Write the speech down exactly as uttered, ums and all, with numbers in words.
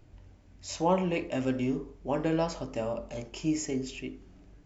Swan Lake Avenue Wanderlust Hotel and Kee Seng Street